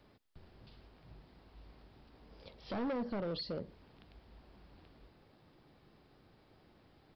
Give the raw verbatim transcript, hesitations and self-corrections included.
Самые хорошие.